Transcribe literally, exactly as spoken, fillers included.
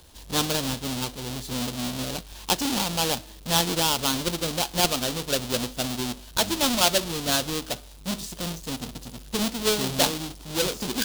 Namala Nakuna Namala, Atina Mala, Navida, Banga, Navanga, no problem with family. I think I'm rather in Navica, not to come to